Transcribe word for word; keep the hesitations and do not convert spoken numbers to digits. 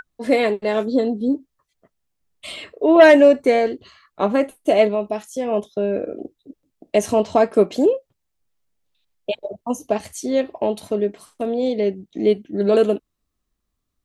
Ouais, un Airbnb ou un hôtel. En fait, elles vont partir entre... Elles seront trois copines. Elles vont se partir entre le premier et les, les-